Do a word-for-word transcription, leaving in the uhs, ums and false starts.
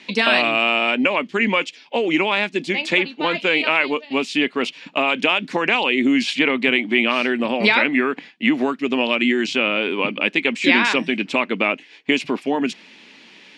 Done. Uh, no, I'm pretty much. Oh, you know, I have to do, tape one thing. All right, well, we'll see you, Chris. Uh, Don Cordelli, who's you know getting being honored in the Hall of yep. Fame. You're you've worked with him a lot of years. Uh, I think I'm shooting yeah. something to talk about his performance.